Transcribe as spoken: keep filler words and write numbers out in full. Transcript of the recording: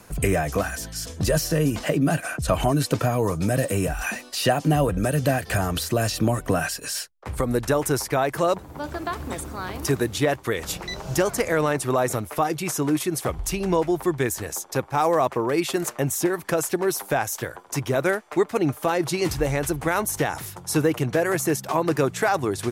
A I glasses. Just say, hey, Meta, to harness the power of Meta A I. Shop now at meta.com slash smart glasses. From the Delta Sky Club, welcome back, Miss Klein, to the Jet Bridge, Delta Airlines relies on five G solutions from T-Mobile for Business to power operations and serve customers faster. Together, we're putting five G into the hands of ground staff so they can better assist on-the-go travelers with